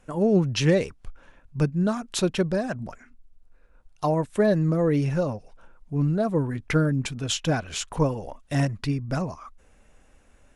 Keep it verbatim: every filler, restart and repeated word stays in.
An old jape, but not such a bad one. Our friend Murray Hill will never return to the status quo ante bellum.